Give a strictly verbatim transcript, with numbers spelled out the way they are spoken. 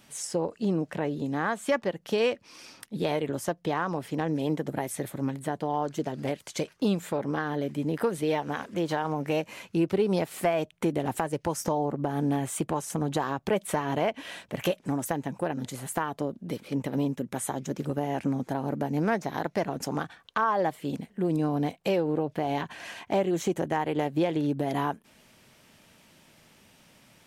in Ucraina, sia perché ieri, lo sappiamo, finalmente dovrà essere formalizzato oggi dal vertice informale di Nicosia, ma diciamo che i primi effetti della fase post-Orban si possono già apprezzare, perché nonostante ancora non ci sia stato definitivamente il passaggio di governo tra Orban e Magyar, però insomma alla fine l'Unione Europea è riuscita a dare la via libera